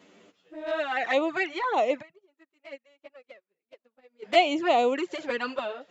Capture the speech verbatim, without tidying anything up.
Uh, I, I will very, yeah, I very hesitant. They cannot get get to find me. That is why I always change my number.